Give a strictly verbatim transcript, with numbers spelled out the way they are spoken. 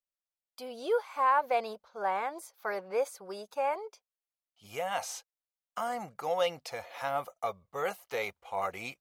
Do you have any plans for this weekend? Yes, I'm going to have a birthday party